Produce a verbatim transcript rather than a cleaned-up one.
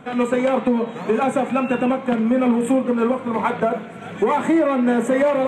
لأنه سيارته للأسف لم تتمكن من الوصول ضمن الوقت المحدد. وأخيرا سيارة